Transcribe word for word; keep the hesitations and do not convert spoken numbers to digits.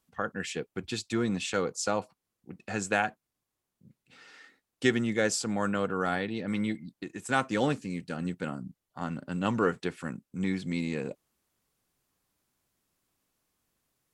partnership, but just doing the show itself, has that given you guys some more notoriety? I mean, you, it's not the only thing you've done. You've been on, on a number of different news media